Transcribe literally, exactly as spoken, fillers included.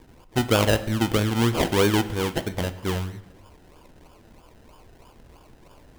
He got up and began to move slowly towards the gas door.